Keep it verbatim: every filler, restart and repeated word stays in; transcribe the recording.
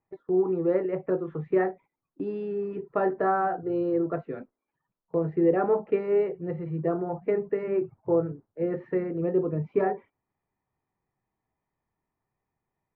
su nivel estratosocial y falta de educación. Consideramos que necesitamos gente con ese nivel de potencial